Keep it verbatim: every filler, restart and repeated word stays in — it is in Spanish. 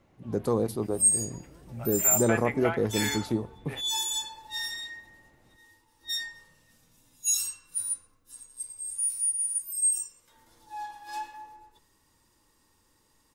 de todo eso, de, de, de, de lo rápido que es, del impulsivo.